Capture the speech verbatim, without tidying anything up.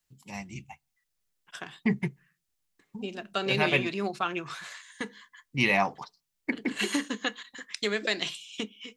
ง่ายดีไปค่ะนี่แหละตอนนี้หนูอยู่ที่หูฟังอยู่ดีแล้วยังไม่ไปไหน